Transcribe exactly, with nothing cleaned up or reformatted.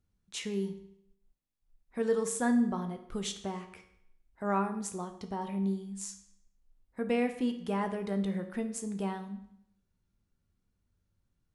Tree. Her little sunbonnet pushed back, her arms locked about her knees, her bare feet gathered under her crimson gown.